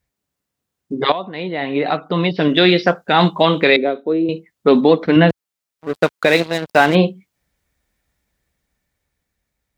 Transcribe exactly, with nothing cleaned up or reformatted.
Job नहीं जाएँगे, अब तुम ही समझो ये सब काम कौन करेगा? कोई रोबोट थोड़ी ना वो सब करेंगे तो इंसान ही